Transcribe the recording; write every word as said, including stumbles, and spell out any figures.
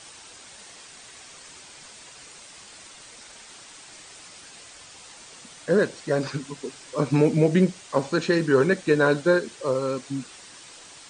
Evet, yani mobbing aslında şey bir örnek. Genelde